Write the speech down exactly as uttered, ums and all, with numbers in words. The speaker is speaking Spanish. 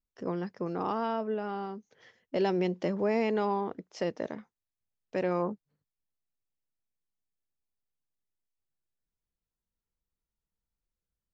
que con las que uno habla, el ambiente es bueno, etcétera. Pero